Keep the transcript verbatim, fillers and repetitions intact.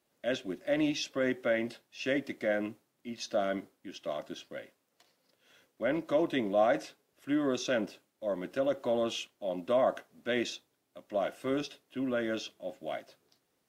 As with any spray paint, shake the can each time you start to spray. When coating light, fluorescent or metallic colors on dark base, apply first two layers of white.